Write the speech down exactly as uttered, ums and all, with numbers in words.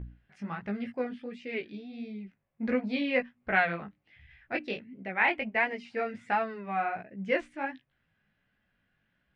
с матом ни в коем случае и другие правила. Окей, давай тогда начнем с самого детства.